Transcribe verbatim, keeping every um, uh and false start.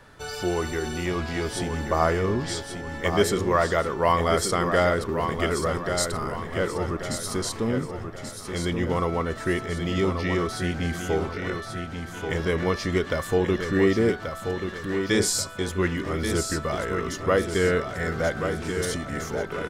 for your Neo Geo C D BIOS, and this is where I got it wrong last time, guys. We're gonna get it right this time. Head over to System, and then you're gonna want to create a Neo Geo C D folder. And then once you get that folder created, this is where you unzip your BIOS, right there, and that Neo Geo C D folder.